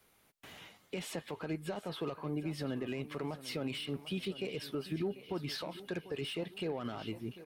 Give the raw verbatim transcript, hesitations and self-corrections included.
Essa è focalizzata sulla condivisione delle informazioni scientifiche e sullo sviluppo di software per ricerche o analisi.